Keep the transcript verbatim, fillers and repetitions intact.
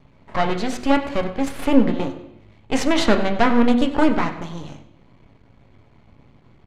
Psychologist या therapist से मिलें, इसमें शर्मिंदा होने की कोई बात नहीं है।